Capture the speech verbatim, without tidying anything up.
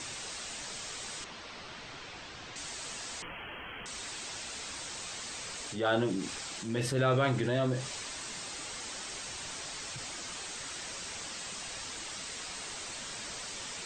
Yani mesela ben Güney Amerika...